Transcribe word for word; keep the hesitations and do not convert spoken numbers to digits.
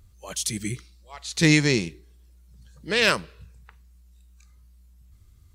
Watch T V. Watch T V. Ma'am.